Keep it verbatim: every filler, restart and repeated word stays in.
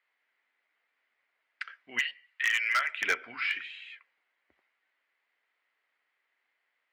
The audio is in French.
Oui, et une main qui l'a bouché.